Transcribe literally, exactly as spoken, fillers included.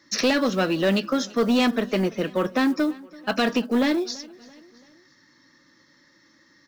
esclavos babilónicos podían pertenecer, por tanto, a particulares